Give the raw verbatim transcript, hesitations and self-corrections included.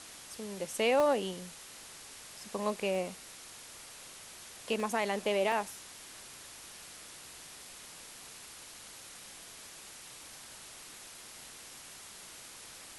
es un deseo y supongo que, que más adelante verás.